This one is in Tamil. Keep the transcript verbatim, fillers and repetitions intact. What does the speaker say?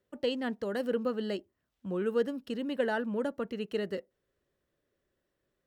ரிமோட்டை நான் தொட விரும்பவில்லை, முழுவதும் கிருமிகளால் மூடப்பட்டிருக்கிறது.